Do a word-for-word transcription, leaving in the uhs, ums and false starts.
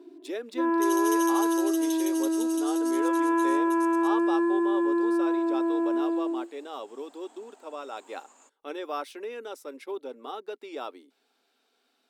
જેમ જેમ તેઓએ આ છોડ વિશે વધુ જ્ઞાન મેળવ્યું તેમ આ પાકોમાં વધુ સારી જાતો બનાવવા માટેના અવરોધો દૂર થવા લાગ્યા અને વાર્ષ્ણેયના સંશોધનમાં ગતિ આવી.